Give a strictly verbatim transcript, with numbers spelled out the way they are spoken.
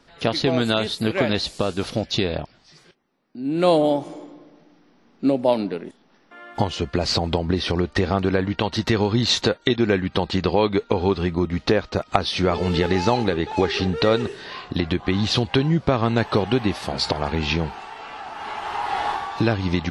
car ces menaces ne connaissent pas de frontières. No, no boundaries. En se plaçant d'emblée sur le terrain de la lutte antiterroriste et de la lutte antidrogue, Rodrigo Duterte a su arrondir les angles avec Washington. Les deux pays sont tenus par un accord de défense dans la région. L'arrivée du